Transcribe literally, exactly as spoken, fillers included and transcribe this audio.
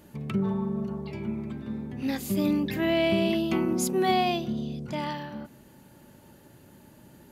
Nothing brings me down.